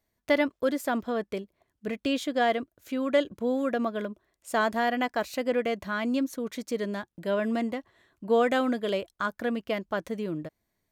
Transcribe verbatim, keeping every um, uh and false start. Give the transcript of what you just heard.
ഇത്തരം ഒരു സംഭവത്തിൽ ബ്രിട്ടീഷുകാരും ഫ്യൂഡൽ ഭൂവുടമകളും സാധാരണ കർഷകരുടെ ധാന്യം സൂക്ഷിച്ചിരുന്ന ഗവണ്മെന്റ് ഗോഡൗണുകളെ ആക്രമിക്കാൻ പദ്ധതിയുണ്ട്.